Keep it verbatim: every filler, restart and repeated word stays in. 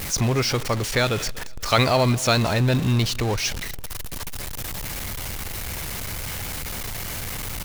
als Modeschöpfer gefährdet, drang aber mit seinen Einwänden nicht durch.